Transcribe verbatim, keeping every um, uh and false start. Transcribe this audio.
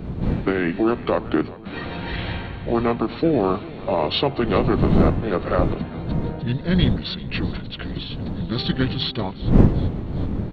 they were abducted. Or number four, uh, something other than that may have happened. In any missing children's case, investigators start